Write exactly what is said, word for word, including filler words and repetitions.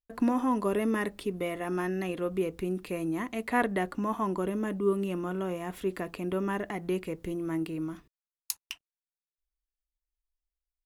Kar dak mohongore mar Kibera man Nairobi e piny Kenya e kar dak mohongore maduong'ie moloyo e Afrika kendo mar adek e piny mangima.